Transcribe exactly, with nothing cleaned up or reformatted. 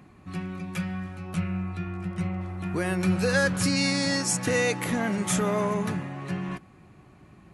When the tears take control